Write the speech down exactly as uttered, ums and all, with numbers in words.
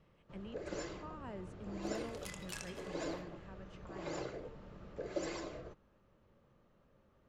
and need to pause in the middle of their great day and have a child.